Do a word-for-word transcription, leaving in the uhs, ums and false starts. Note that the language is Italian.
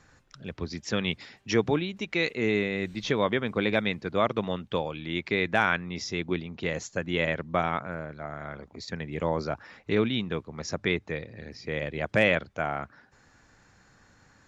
le posizioni geopolitiche. E dicevo, abbiamo in collegamento Edoardo Montolli, che da anni segue l'inchiesta di Erba, eh, la, la questione di Rosa e Olindo, come sapete, eh, si è riaperta